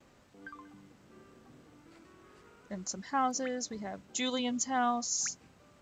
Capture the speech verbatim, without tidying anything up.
And some houses. We have Julian's house.